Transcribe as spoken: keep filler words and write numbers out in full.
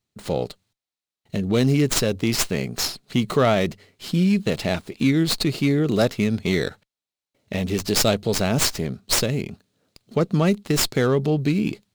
fold. And when he had said these things, he cried, He that hath ears to hear, let him hear. And his disciples asked him, saying, What might this parable be?